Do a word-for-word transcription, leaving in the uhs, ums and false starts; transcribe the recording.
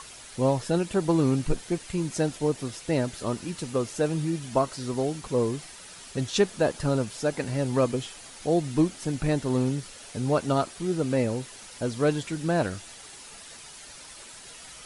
Well, Senator Balloon put fifteen cents worth of stamps on each of those seven huge boxes of old clothes, and shipped that ton of second-hand rubbish, old boots and pantaloons, and what not through the mails as registered matter.